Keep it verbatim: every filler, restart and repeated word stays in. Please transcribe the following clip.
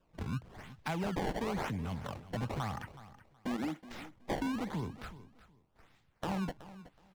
a registration number of a car, to the group, and